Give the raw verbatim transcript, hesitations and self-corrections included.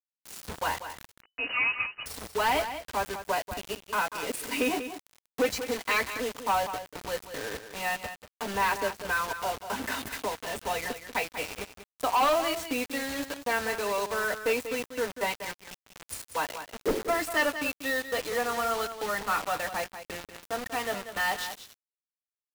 sweat. Sweat causes wet feet, obviously, which can actually cause blisters and a massive amount of uncomfortableness while you're typing. So all of these features that I'm going to go over basically prevent your feet from sweating. First set of features that you're going to want to look for in hot weather haiku is some kind of mesh